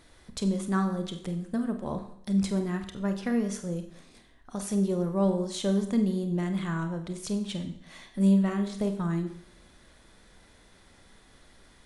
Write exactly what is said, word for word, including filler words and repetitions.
to misknowledge of things notable, and to enact vicariously all singular roles shows the need men have of distinction and the advantage they find